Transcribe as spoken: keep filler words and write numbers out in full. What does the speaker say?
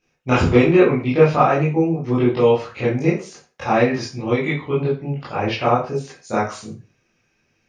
Nach Wende und Wiedervereinigung wurde Dorf Chemnitz Teil des neu gegründeten Freistaates Sachsen.